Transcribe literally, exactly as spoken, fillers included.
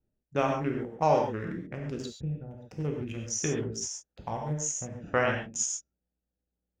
W. Awdry, and the spin-off television series "Thomas and Friends".